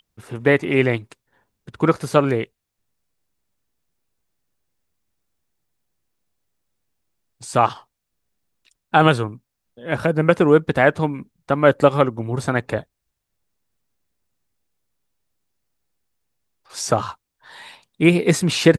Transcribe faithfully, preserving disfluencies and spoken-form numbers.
في بداية ايه لينك بتكون اختصار ليه؟ صح. امازون، خدمات الويب بتاعتهم تم اطلاقها للجمهور سنة كام؟ صح. ايه اسم الشركة